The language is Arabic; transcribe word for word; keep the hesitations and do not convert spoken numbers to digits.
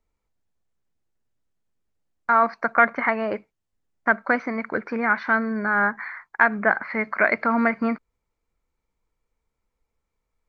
اه افتكرتي حاجات. طب كويس انك قلتيلي عشان آه، ابدا في قراءتها هما الاثنين.